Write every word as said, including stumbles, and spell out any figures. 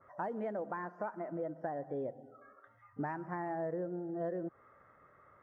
ấy miền ở ba sọ này miền sài tiệt mà tham rương rương